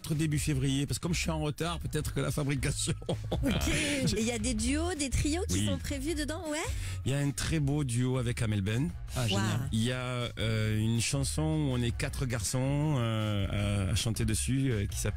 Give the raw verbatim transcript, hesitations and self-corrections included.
début février, parce que comme je suis en retard, peut-être que la fabrication... Ok. Et il y a des duos, des trios qui oui. sont prévus dedans, ouais. Il y a un très beau duo avec Amel Ben. Ah, génial. Wow. Il y a euh, une chanson où on est quatre garçons euh, à chanter dessus euh, qui s'appelle